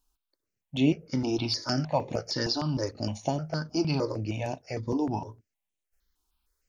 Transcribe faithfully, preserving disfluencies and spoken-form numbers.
Ĝi eniris ankaŭ procezon de konstanta ideologia evoluo.